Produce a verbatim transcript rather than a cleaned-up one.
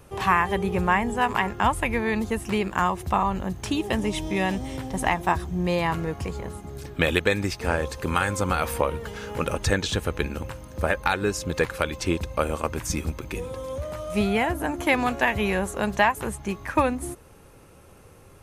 Paare, die gemeinsam ein außergewöhnliches Leben aufbauen und tief in sich spüren, dass einfach mehr möglich ist. Mehr Lebendigkeit, gemeinsamer Erfolg und authentische Verbindung, weil alles mit der Qualität eurer Beziehung beginnt. Wir sind Kim und Darius und das ist die Kunst